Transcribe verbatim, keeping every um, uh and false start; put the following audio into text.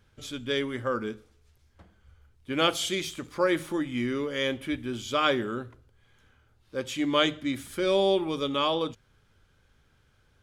the day we heard it. Do not cease to pray for you and to desire that you might be filled with the knowledge